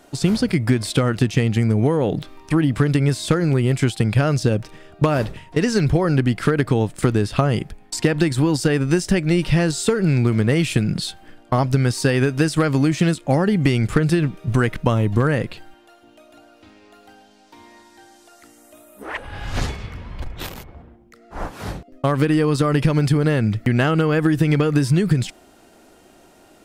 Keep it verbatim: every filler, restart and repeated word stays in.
Seems like a good start to changing the world. three D printing is certainly an interesting concept, but it is important to be critical for this hype. Skeptics will say that this technique has certain limitations. Optimists say that this revolution is already being printed brick by brick. Our video has already come to an end. You now know everything about this new construction.